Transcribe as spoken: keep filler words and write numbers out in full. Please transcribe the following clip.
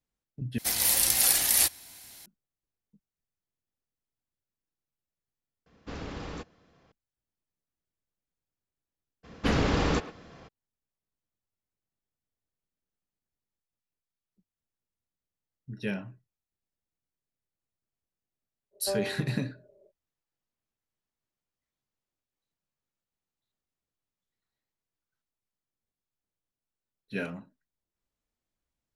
Ya. Ya. Sí. Ya.